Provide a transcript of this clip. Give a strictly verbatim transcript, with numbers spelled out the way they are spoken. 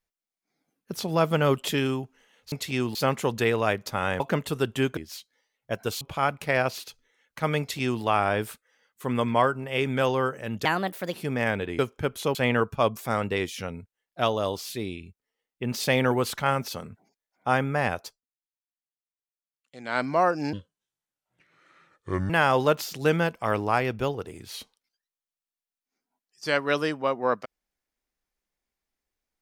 It's eleven oh two to you Central Daylight Time. Welcome to the Dookies at the podcast, coming to you live from the Martin A. Miller Endowment for the Humanity of Pipso Saner Pub Foundation, L L C, in Saner, Wisconsin. I'm Matt. And I'm Martin. Um, now, let's limit our liabilities. Is that really what we're about?